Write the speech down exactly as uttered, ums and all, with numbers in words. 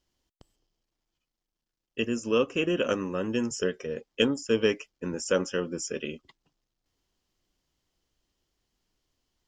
It is located on London Circuit, in Civic in the centre of the city.